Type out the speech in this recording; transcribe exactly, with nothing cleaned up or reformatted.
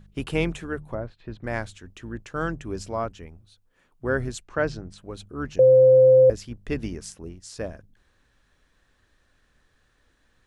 he came to request his master to return to his lodgings, where his presence was urgent, as he piteously said.